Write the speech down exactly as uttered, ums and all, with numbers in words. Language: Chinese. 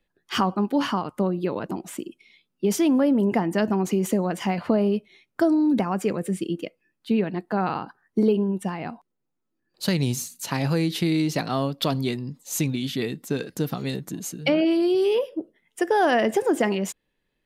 好跟不好都有的东西。也是因为敏感这个东西，所以我才会更了解我自己一点，就有那个link在哦。所以你才会去想要钻研心理学这这方面的知识？诶，这个这样子讲也是